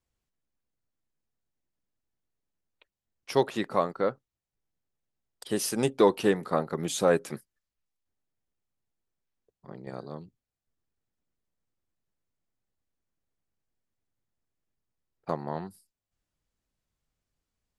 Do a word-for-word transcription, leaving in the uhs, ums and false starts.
Çok iyi kanka. Kesinlikle okeyim kanka. Müsaitim. Oynayalım. Tamam.